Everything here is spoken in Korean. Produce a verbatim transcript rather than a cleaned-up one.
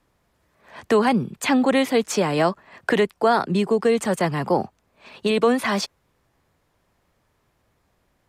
또한 창고를 설치하여 그릇과 미국을 저장하고 일본 사십